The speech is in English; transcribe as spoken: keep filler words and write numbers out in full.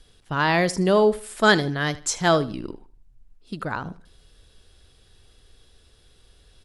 "Fire's no funnin', I tell you," he growled.